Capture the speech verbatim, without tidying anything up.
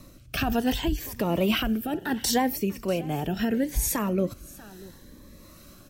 Cafodd y rheithgor ei hanfon adref ddydd Gwener oherwydd salwch.